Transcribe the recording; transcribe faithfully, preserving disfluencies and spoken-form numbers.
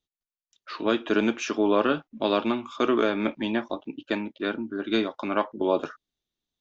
Шулай төренеп чыгулары аларның хор вә мөэминә хатын икәнлекләрен белергә якынрак буладыр.